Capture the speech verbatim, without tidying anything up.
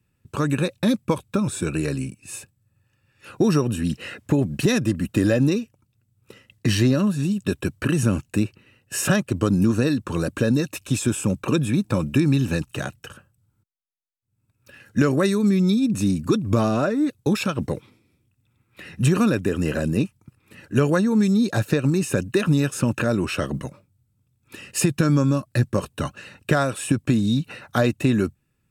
progrès importants se réalisent. Aujourd'hui, pour bien débuter l'année, j'ai envie de te présenter cinq bonnes nouvelles pour la planète qui se sont produites en deux mille vingt-quatre. Le Royaume-Uni dit « goodbye » au charbon. Durant la dernière année, le Royaume-Uni a fermé sa dernière centrale au charbon. C'est un moment important, car ce pays a été le